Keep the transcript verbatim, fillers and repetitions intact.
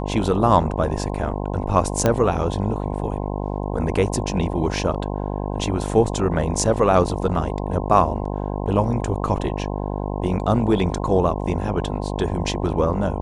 She was alarmed by this account and passed several hours in looking for him, when the gates of Geneva were shut, and she was forced to remain several hours of the night in a barn belonging to a cottage, being unwilling to call up the inhabitants to whom she was well known.